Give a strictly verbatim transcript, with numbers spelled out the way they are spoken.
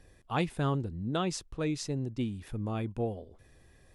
I found a nice place in the D for my ball.